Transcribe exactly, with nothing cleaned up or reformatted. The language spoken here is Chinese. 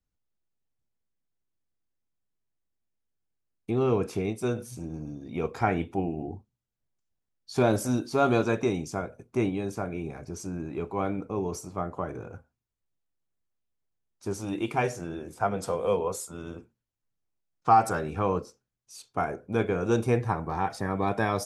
因为我前一阵子有看一部，虽然是虽然没有在电影上电影院上映啊，就是有关俄罗斯方块的，就是一开始他们从俄罗斯发展以后，把那个任天堂把它想要把它带到